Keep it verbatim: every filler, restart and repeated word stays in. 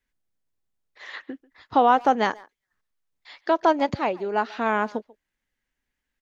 เพราะว่าตอนเนี้ยก็ตอนเนี้ยถ่ายดูราคาทุก